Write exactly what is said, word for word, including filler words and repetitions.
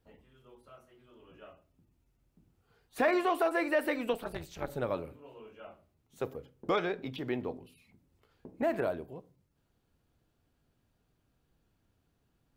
sekiz yüz doksan sekiz olur hocam. sekiz yüz doksan sekizden sekiz yüz doksan sekiz çıkarsa ne kalır? Sıfır olur hocam. Sıfır. Bölü iki bin dokuz. Nedir Ali bu?